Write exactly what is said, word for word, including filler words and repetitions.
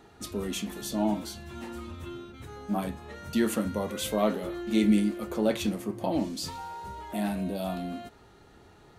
inspiration for songs. My dear friend Barbara Sfraga gave me a collection of her poems, and um,